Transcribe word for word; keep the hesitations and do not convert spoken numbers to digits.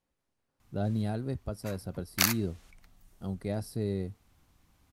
Dani Alves pasa desapercibido, aunque hace